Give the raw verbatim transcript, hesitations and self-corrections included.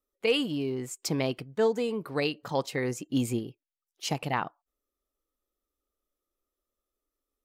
they use to make building great cultures easy. Check it out.